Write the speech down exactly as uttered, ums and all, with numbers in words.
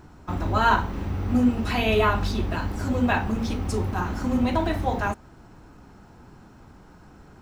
แต่ว่ามึงพยายามผิดอ่ะคือมึงแบบมึงผิดจุดอ่ะคือมึงไม่ต้องไปโฟกัส